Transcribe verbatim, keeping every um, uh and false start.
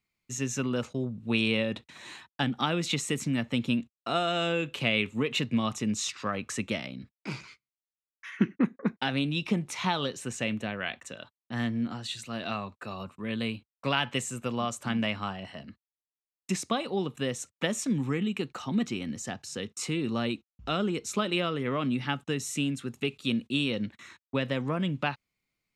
this is a little weird. And I was just sitting there thinking, okay, Richard Martin strikes again. I mean, you can tell it's the same director. And I was just like, oh God, really? Glad this is the last time they hire him. Despite all of this, there's some really good comedy in this episode too. Like, earlier, slightly earlier on, you have those scenes with Vicky and Ian where they're running back